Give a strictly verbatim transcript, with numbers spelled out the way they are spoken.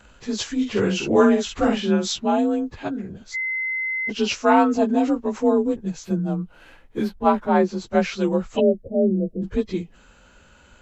His features wore an expression of smiling tenderness, such as Franz had never before witnessed in them. His black eyes especially were full of kindness and pity.